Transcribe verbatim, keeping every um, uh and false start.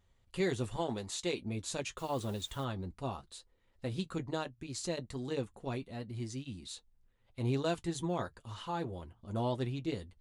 Cares of home and state made such calls on his time and thoughts that he could not be said to live quite at his ease, and he left his mark a high one on all that he did.